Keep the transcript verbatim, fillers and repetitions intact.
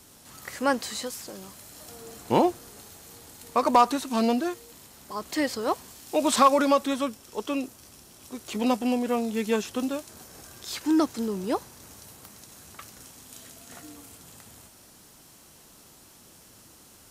그만두셨어요. 어? 아까 마트에서 봤는데? 마트에서요? 어, 그 사거리 마트에서 어떤 그 기분 나쁜 놈이랑 얘기하시던데? 기분 나쁜 놈이요?